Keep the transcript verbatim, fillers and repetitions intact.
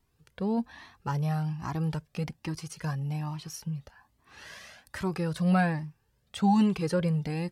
또 마냥 아름답게 느껴지지가 않네요 하셨습니다. 그러게요. 정말 좋은 계절인데